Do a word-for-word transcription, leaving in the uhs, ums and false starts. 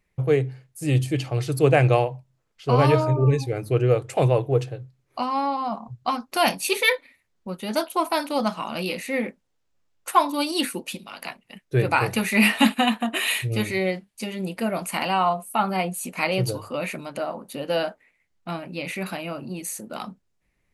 会自己去尝试做蛋糕。是的，我感觉很我很喜哦欢做这个创造过程。哦哦，对，其实我觉得做饭做得好了也是创作艺术品嘛，感觉对吧？对对，就是就嗯，是就是你各种材料放在一起排列组是的，合什么的，我觉得嗯也是很有意思的。